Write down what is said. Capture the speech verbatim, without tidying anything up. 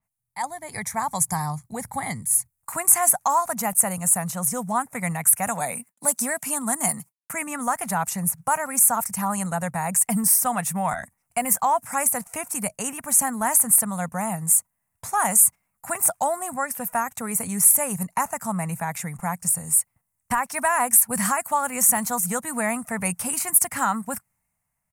Elevate your travel style with Quince. Quince has all the jet-setting essentials you'll want for your next getaway, like European linen, premium luggage options, buttery soft Italian leather bags, and so much more. And is all priced at fifty to eighty percent less than similar brands. Plus, Quince only works with factories that use safe and ethical manufacturing practices. Pack your bags with high-quality essentials you'll be wearing for vacations to come with